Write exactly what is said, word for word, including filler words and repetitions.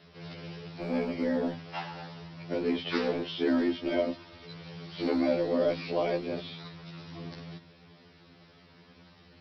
over here for these two in a series now. So no matter where I slide this,